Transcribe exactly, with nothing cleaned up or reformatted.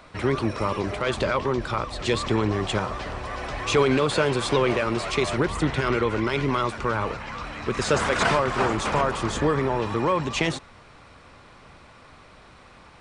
Drinking problem tries to outrun cops just doing their job. Showing no signs of slowing down, this chase rips through town at over ninety miles per hour. With the suspect's car throwing sparks and swerving all over the road, the chance